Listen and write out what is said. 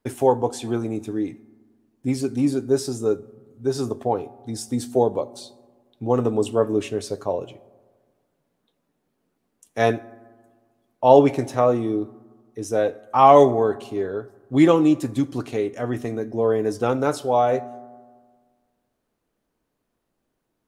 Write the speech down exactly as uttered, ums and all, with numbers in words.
four books you really need to read. These are these are this is the this is the point. These these four books. One of them was Revolutionary Psychology. And all we can tell you is that our work here, we don't need to duplicate everything that Glorian has done. That's why